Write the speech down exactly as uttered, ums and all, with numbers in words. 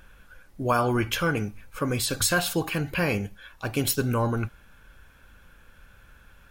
while returning from a successful campaign against the Norman